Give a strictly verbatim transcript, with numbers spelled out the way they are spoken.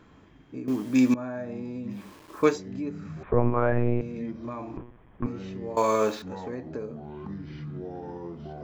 It would be my first gift from my mom, which was a sweater.